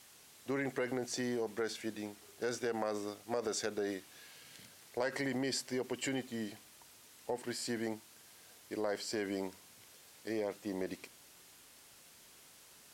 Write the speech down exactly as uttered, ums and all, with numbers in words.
during pregnancy or breastfeeding, as their mother, mothers had a likely missed the opportunity of receiving the life-saving A R T medication.